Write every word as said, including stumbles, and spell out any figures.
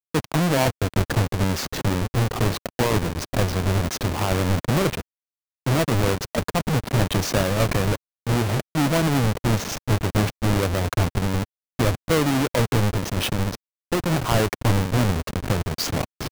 It's unlawful for companies to impose quotas as it relates to hiring and promotion. In other words, a company can't just say, okay, we, we want to increase the diversity of our company. We have thirty open positions. We're going to hire twenty women to fill those slots.